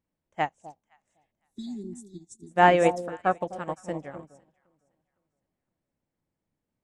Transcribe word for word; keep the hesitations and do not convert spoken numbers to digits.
Test. Evaluates for carpal tunnel syndrome.